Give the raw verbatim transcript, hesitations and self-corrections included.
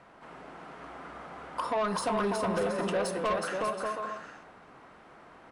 Calling somebody, somebody, suggest book.